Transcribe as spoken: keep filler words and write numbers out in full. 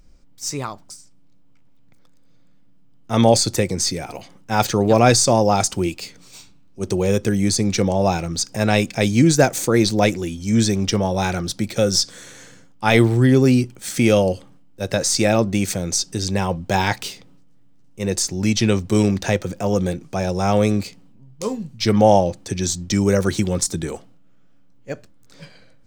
Seahawks. I'm also taking Seattle. After yep. what I saw last week with the way that they're using Jamal Adams, and I, I use that phrase lightly, using Jamal Adams, because I really feel that that Seattle defense is now back in its Legion of Boom type of element by allowing Boom. Jamal to just do whatever he wants to do. Yep.